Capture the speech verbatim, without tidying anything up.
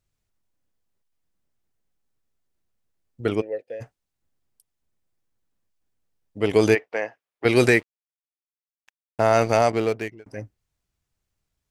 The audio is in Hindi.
बिल्कुल पढ़ते हैं। बिल्कुल देखते हैं। बिल्कुल देख हाँ, हाँ, बिल्कुल देख लेते हैं।